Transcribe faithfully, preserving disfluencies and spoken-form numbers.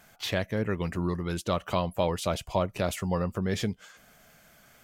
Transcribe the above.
checkout or going to rotoviz.com forward slash podcast for more information.